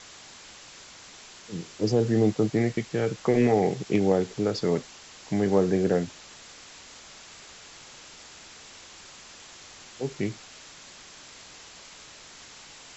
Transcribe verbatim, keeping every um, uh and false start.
O sea, el pimentón tiene que quedar como igual que la cebolla, como igual de grande. Ok.